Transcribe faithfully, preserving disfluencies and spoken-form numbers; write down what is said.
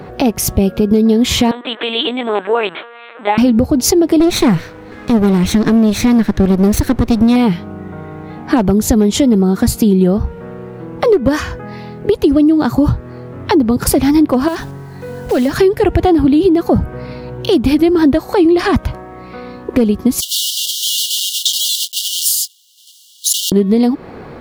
Expected na niyang siyang pipiliin ng mga board. Dahil bukod sa magaling siya, ay wala siyang amnesia na katulad ng sa kapatid niya. Habang sa mansyon ng mga Castillo, ano ba? Bitiwan niyong ako. Ano bang kasalanan ko ha? Wala kayong karapatan na hulihin ako. Eh, dedemanda ko kayong lahat. Galit na si... Sunod na lang.